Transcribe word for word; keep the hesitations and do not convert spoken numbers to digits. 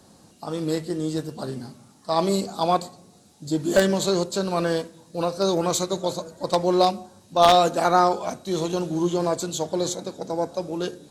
আমি মেয়েকে নিয়ে যেতে পারি না। তা আমি আমার যে বিআই মশাই হচ্ছেন মানে ওনার সাথে ওনার সাথে কথা কথা বললাম, বা যারা আত্মীয় স্বজন গুরুজন আছেন সকলের সাথে কথাবার্তা বলে